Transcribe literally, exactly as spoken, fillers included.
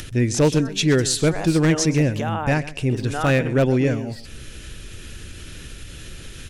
The exultant cheers swept through the ranks again, and back came the defiant rebel yell.